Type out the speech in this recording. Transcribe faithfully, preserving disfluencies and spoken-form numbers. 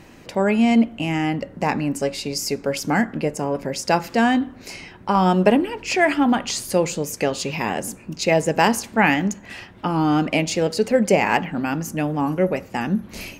Taurian, and that means like she's super smart and gets all of her stuff done. Um, but I'm not sure how much social skill she has. She has a best friend, um, and she lives with her dad. Her mom is no longer with them.